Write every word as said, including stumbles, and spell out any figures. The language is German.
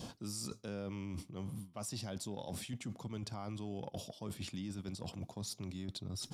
ist, ähm, was ich halt so auf YouTube-Kommentaren so auch häufig lese, wenn es auch um Kosten geht. Das